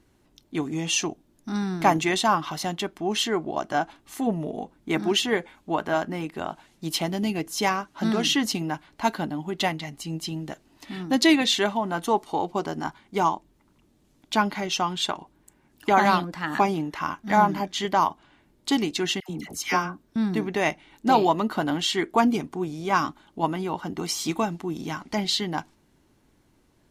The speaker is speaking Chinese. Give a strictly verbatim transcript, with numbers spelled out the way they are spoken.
有约束。嗯，感觉上好像这不是我的父母，也不是我的那个以前的那个家，嗯、很多事情呢，他可能会战战兢兢的。嗯，那这个时候呢，做婆婆的呢，要张开双手，要让欢迎他，欢迎他，要让他知道。嗯，这里就是你的家，嗯，对不对？那我们可能是观点不一样，我们有很多习惯不一样，但是呢，